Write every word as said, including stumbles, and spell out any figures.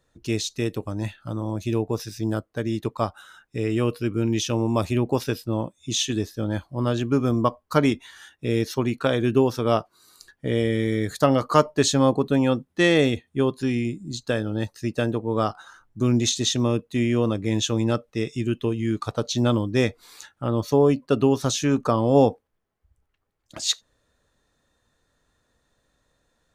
形してとかね、あの、疲労骨折になったりとか、えー、腰椎分離症もまあ疲労骨折の一種ですよね。同じ部分ばっかり、えー、反り返る動作が、えー、負担がかかってしまうことによって、腰椎自体のね、椎体のところが分離してしまうっていうような現象になっているという形なので、あの、そういった動作習慣をしっ